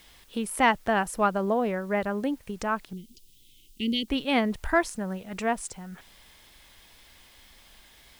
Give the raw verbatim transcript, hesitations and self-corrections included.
He sat thus while the lawyer read a lengthy document, and at the end personally addressed him.